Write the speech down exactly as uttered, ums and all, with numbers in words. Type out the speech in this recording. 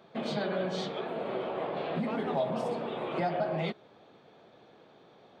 Szerős hippikomst, ilyen